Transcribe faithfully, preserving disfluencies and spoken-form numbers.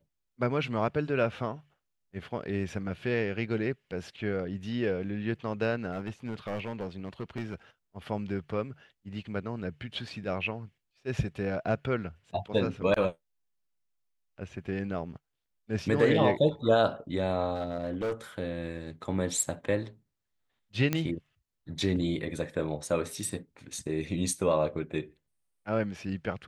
Bah moi je me rappelle de la fin et, fran- et ça m'a fait rigoler parce que euh, il dit euh, le lieutenant Dan a investi notre argent dans une entreprise en forme de pomme. Il dit que maintenant on n'a plus de soucis d'argent. Tu sais, c'était euh, Apple, c'est pour ça, Appel, ça ouais, ouais. ah, c'était énorme. Mais Mais sinon il y a, il d'ailleurs, y en a fait, il y a, il y a l'autre, euh, comment elle s'appelle? Jenny. Qui... Jenny, exactement. Ça aussi, c'est, c'est une histoire à côté. Ah ouais mais c'est hyper